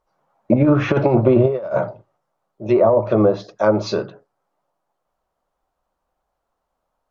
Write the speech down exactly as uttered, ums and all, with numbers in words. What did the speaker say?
"You shouldn't be here," the alchemist answered.